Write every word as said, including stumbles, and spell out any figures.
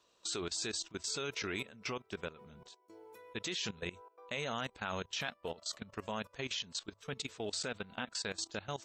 also assist with surgery and drug development. Additionally, A I-powered chatbots can provide patients with twenty-four seven access to health